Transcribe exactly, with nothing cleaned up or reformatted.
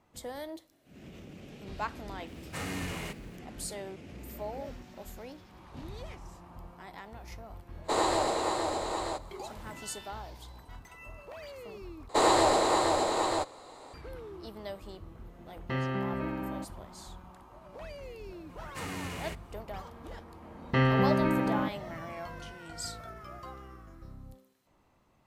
Turned. I'm back in like episode four or three. Yes. I, I'm not sure. Somehow he survived. Even though he like wasn't lava in the first place. Oh, don't die. Oh, well done for dying, Mario. Jeez.